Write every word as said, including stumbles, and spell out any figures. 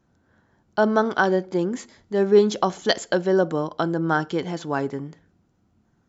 Among other things the range of flats available on the market has widened